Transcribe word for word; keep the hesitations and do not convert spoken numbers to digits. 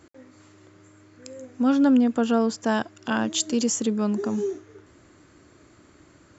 можно мне пожалуйста а четыре с ребенком